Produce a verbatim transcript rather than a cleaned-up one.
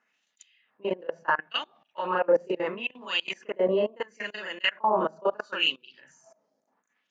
Mientras tanto, Homer recibe mil bueyes que tenía intención de vender como mascotas olímpicas.